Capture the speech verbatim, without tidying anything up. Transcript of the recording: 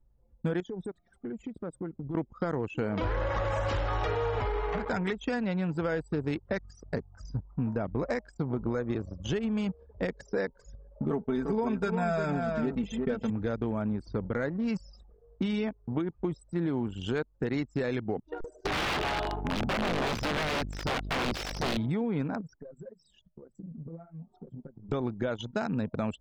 но решил все-таки включить, поскольку группа хорошая. Это англичане, они называются The икс икс. Double X во главе с Джейми икс икс. Группа из Лондона. В две тысячи пятом году они собрались и выпустили уже третий альбом. Называется I See You, и надо сказать, что пластинка была, ну, скажем так, долгожданной, потому что